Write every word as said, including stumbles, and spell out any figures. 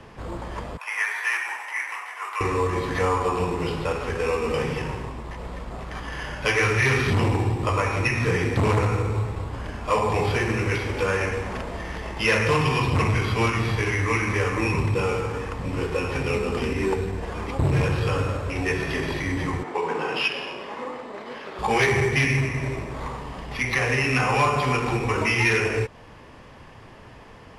glorificado la Universitat Federal de Bahia. Agradeço a magnífica reitora, ao Conselho Universitário e a todos os professores, servidores e alunos da Universidade Federal da Bahia por essa inesquecível homenagem. Com esse título, ficarei na ótima companhia